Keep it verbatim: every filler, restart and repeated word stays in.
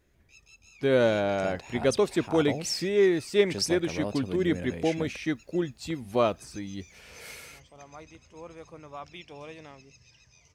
Так, приготовьте поле семь к следующей культуре при помощи культивации.